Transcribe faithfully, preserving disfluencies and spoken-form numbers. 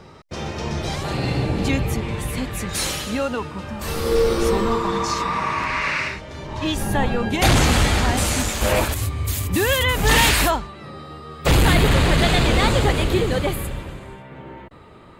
術理節理世のこと、その万象一切を原始に変えしルールブレイカー。針と刀で何ができるのです。